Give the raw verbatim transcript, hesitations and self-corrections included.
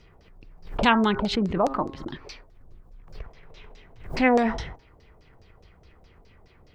kan man kanske inte vara kompis med.